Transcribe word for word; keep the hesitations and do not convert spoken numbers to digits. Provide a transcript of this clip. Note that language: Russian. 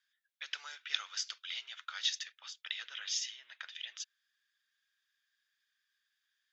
Это мое первое выступление в качестве постпреда России на Конференции.